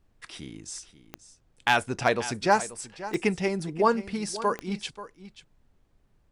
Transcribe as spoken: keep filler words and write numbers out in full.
keys. As the title suggests, it contains one piece for each